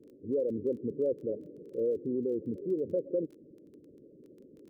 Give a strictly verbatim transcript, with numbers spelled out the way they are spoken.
زيارة مازالت متواصلة في ولاية مسكير، وخاصة